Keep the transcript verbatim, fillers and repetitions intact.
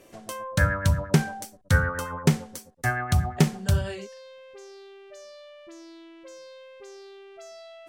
At night,